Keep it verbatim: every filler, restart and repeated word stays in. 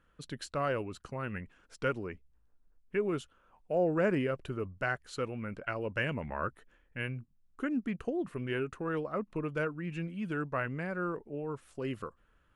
style was climbing steadily. It was already up to the Back Settlement, Alabama mark, and couldn't be told from the editorial output of that region either by matter or flavor.